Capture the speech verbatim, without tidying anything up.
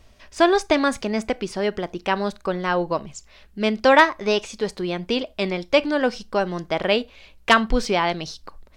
Son los temas que en este episodio platicamos con Lau Gómez, mentora de éxito estudiantil en el Tecnológico de Monterrey, Campus Ciudad de México.